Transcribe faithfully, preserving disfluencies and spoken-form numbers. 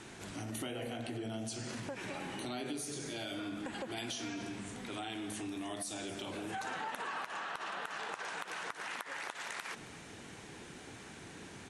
I'm afraid I can't give you an answer. Can I just um, mention that I'm from the north side of Dublin?